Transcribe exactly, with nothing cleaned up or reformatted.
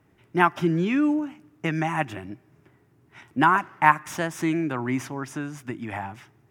Now, can you imagine not accessing the resources that you have?